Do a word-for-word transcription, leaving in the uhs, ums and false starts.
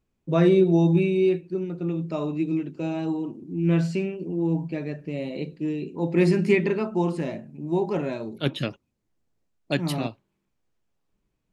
भाई वो भी एक मतलब ताऊ जी का लड़का है, वो नर्सिंग, वो क्या कहते हैं, एक ऑपरेशन थिएटर का कोर्स है, वो कर रहा है वो। अच्छा। हाँ। अच्छा।